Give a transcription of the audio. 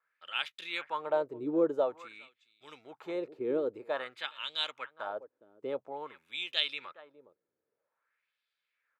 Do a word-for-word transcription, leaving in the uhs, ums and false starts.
राष्ट्रीय पंगडांत निवड जावची म्हूण मुखेल खेळ अधिकाऱ्यांच्या आंगार पडटात तें पळोवन वीट आयली म्हाका.